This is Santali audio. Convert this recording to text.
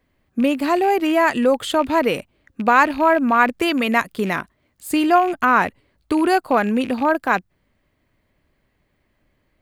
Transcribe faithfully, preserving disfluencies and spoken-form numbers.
ᱢᱮᱜᱷᱟᱞᱚᱭ ᱨᱮᱭᱟᱜ ᱞᱳᱠᱥᱚᱵᱷᱟ ᱨᱮ ᱵᱟᱨ ᱦᱚᱲ ᱢᱟᱬᱛᱮ ᱢᱮᱱᱟᱜ ᱠᱤᱱᱟ, ᱥᱤᱞᱚᱝ ᱟᱨ ᱛᱩᱨᱟᱹ ᱠᱷᱚᱱ ᱢᱤᱫᱦᱚᱲ ᱠᱟᱛᱮ ᱾